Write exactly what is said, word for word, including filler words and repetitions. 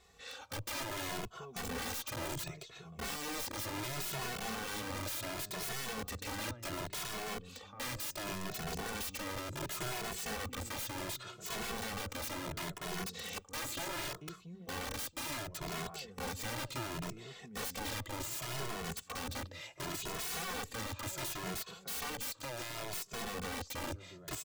Apollo astromusic is a unified online resource designed to connect and empower backstage and illustrative and creative field professionals from underrepresented backgrounds. If you want to inspire to work within the community, this can help you follow this project. And if you're a fan of professionals, search the Lives Theater Directory to